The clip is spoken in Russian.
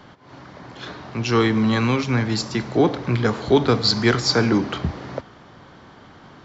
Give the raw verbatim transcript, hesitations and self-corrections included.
джой мне нужно ввести код для входа в сбер салют